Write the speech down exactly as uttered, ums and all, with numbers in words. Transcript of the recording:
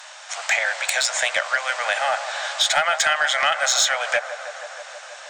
repaired because the thing got really, really hot. So timeout timers are not necessarily bad.